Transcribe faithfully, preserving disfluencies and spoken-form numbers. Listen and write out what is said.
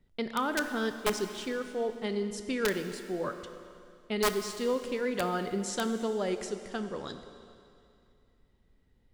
An otter hunt is a cheerful and inspiriting sport, and it is still carried on in some of the lakes of Cumberland.